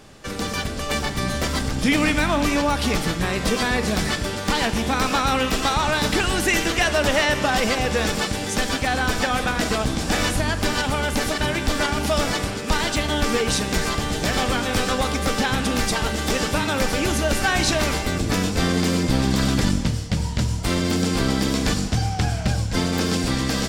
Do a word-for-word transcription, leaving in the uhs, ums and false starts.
Do you remember when you walk in tonight, tonight? I had the palm and more and cruising together head by head. Step together door by door. And I sat on a horse that's a merry-go-round for my generation. And I'm running and I'm walking from town to town with the banner of a useless nation.